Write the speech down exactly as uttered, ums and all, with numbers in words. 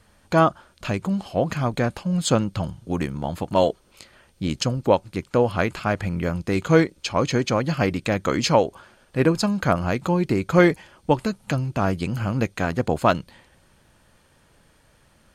家提供可靠嘅通訊同互聯網服務。而中國亦都喺太平洋地區採取咗一系列嘅舉措，嚟到增強喺該地區獲得更大影響力嘅一部分。